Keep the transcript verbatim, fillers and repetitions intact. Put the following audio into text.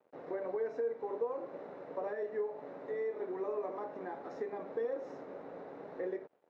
Bueno, voy a hacer el cordón. Para ello he regulado la máquina a cien amperes. El